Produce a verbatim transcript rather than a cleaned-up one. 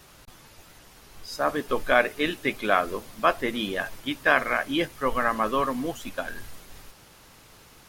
Sabe tocar el teclado, batería, guitarra y es programador musical.